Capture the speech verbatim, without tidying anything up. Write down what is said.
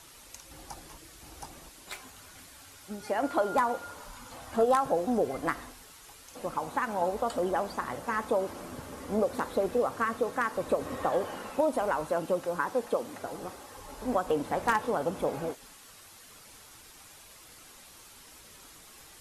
想退休，退休好悶啊！做後生我好多退休晒，加租五六十歲都話加租加到做唔到，搬上樓上做做下都做唔到咯。咁我哋唔使加租係咁做起。